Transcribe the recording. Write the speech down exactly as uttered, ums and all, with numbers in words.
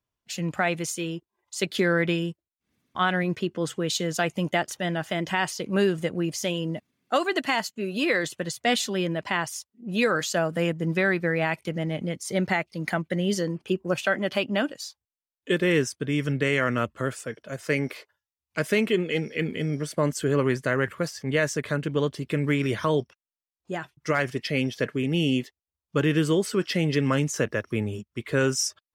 privacy, security, honoring people's wishes. I think that's been a fantastic move that we've seen over the past few years, but especially in the past year or so. They have been very, very active in it, and it's impacting companies, and people are starting to take notice. It is, but even they are not perfect. I think I think in, in, in, in response to Hillary's direct question, yes, accountability can really help yeah. drive the change that we need, but it is also a change in mindset that we need, because